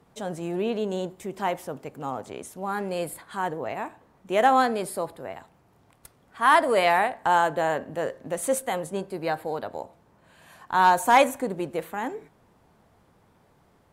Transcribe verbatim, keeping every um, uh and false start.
You really need two types of technologies. One is hardware. The other one is software. Hardware, uh, the, the, the systems need to be affordable. Uh, size could be different.